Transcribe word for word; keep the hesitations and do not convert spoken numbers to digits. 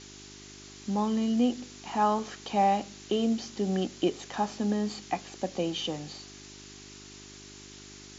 Molnylcke Health Care aims to meet its customers' expectations.